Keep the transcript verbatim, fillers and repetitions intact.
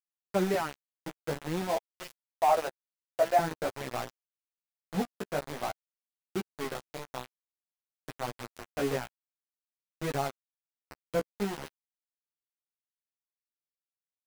कल्याण करने और पार्वती कल्याण करने वाले, मुक्त करने वाले, कल्याण ये राग